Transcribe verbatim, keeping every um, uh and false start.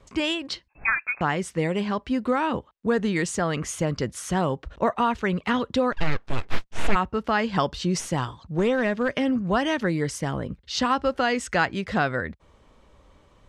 stage. Shopify's there to help you grow. Whether you're selling scented soap or offering outdoor outfits, Shopify helps you sell. Wherever and whatever you're selling, Shopify's got you covered.